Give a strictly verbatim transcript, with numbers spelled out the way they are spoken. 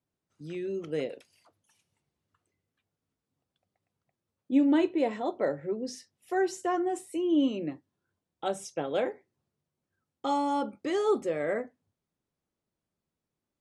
you live. You might be a helper who's first on the scene, a speller, a builder,